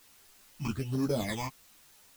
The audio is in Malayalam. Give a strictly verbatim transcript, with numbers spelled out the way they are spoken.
മൃഗങ്ങളുടെ ആവാം.